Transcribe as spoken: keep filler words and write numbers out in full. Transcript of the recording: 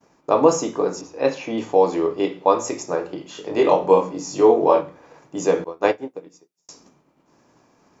Number sequence is S three four zero eight one six nine H and date of birth is zero one December nineteen thirty-six.